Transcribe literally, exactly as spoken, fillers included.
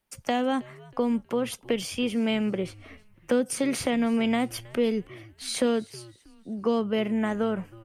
Estava compost per sis membres, tots ells anomenats pel sotsgovernador.